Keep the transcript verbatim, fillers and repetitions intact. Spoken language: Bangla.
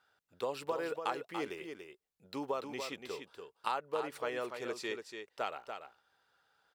দশ বারের আইপিএলে দুবার নিষিদ্ধ, আটবারই ফাইনাল খেলেছে তারা।